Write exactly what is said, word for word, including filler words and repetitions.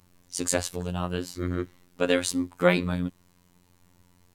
successful than others. Mm-hmm. But there are some great moments.